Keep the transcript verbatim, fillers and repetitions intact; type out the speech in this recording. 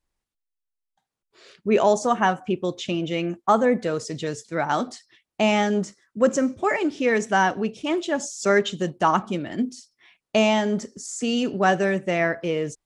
We also have people changing other dosages throughout. And what's important here is that we can't just search the document and see whether there is